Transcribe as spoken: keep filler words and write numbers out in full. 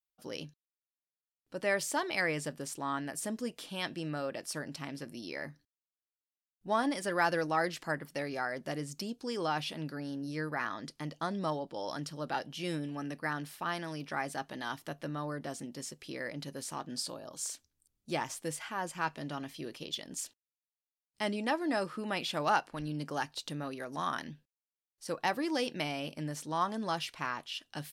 lovely. But there are some areas of this lawn that simply can't be mowed at certain times of the year. One is a rather large part of their yard that is deeply lush and green year-round and unmowable until about June, when the ground finally dries up enough that the mower doesn't disappear into the sodden soils. Yes, this has happened on a few occasions. And you never know who might show up when you neglect to mow your lawn. So every late May, in this long and lush patch, a